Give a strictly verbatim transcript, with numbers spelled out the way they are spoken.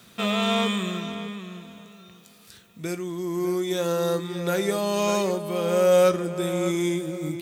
به رویم نیاوردی